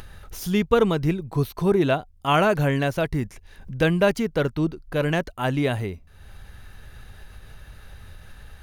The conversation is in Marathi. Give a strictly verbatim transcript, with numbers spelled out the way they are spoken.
स्लीपरमधील घुसखोरीला आळा घालण्यासाठीच दंडाची तरतूद करण्यात आली आहे.